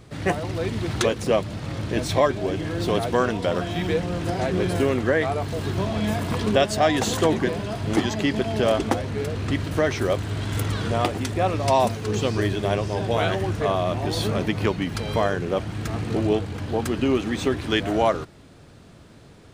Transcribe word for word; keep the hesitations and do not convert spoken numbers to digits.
but um, it's hardwood, so it's burning better. It's doing great. That's how you stoke it. We just keep it, uh, keep the pressure up. Now he's got it off for some reason. I don't know why, because uh, I think he'll be firing it up. But we'll, what we'll do is recirculate the water.